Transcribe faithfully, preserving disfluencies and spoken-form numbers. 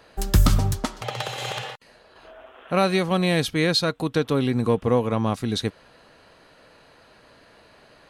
Ραδιοφωνία ες μπι ες, ακούτε το ελληνικό πρόγραμμα, φίλες και